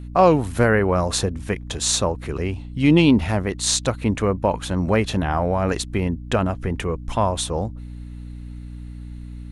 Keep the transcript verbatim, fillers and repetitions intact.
"Oh, very well," said Victor sulkily. "You needn't have it stuck into a box and wait an hour while it's being done up into a parcel."